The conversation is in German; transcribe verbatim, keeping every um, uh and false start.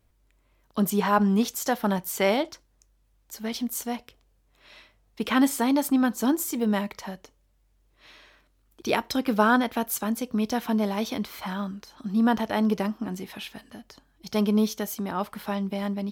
Und Sie haben nichts davon erzählt? Zu welchem Zweck? Wie kann es sein, dass niemand sonst sie bemerkt hat? Die Abdrücke waren etwa zwanzig Meter von der Leiche entfernt und niemand hat einen Gedanken an sie verschwendet. Ich denke nicht, dass sie mir aufgefallen wären, wenn ich